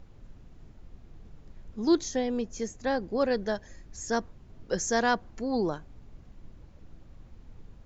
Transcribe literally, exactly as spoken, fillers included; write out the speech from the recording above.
лучшая медсестра города сарапула